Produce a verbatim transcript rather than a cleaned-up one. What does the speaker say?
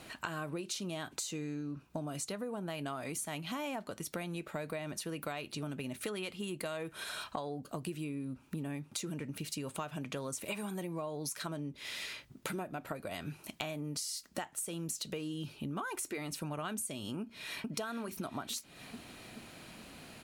are reaching out to almost everyone they know saying, hey, I've got this brand new program. It's really great. Do you want to be an affiliate? Here you go. I'll I'll give you, you know, two hundred fifty dollars or five hundred dollars for everyone that enrolls. Come and promote my program. And that seems to be, in my experience from what I'm seeing, done with not much